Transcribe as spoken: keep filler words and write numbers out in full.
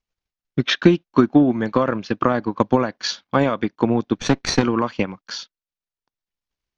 Ükskõik kui kuum ja karm see praegu ka poleks, ajapikku muutub seks elu lahjemaks.